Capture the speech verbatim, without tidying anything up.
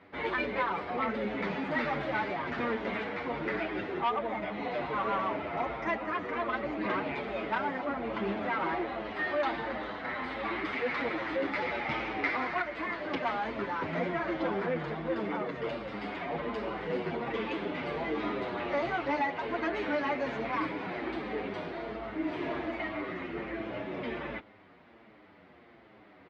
按照哦，你你现在漂亮，哦 ，OK， 好好好，我开他开完了一场，然后呢帮你停下来，不用，结束了，哦，帮你看住的而已啦，等一下你可以不用到。等一会可以来，不等你回来就行了。